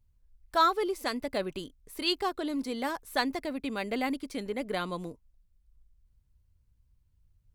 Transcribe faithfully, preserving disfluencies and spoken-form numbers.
కావలి సంతకవిటి శ్రీకాకుళం జిల్లా సంతకవిటి మండలానికి చెందిన గ్రామము.